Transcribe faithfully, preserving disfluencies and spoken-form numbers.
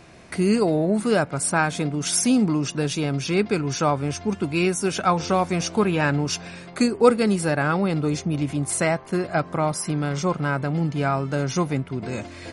que houve a passagem dos símbolos da G M G pelos jovens portugueses aos jovens coreanos, que organizarão em dois mil e vinte e sete a próxima Jornada Mundial da Juventude.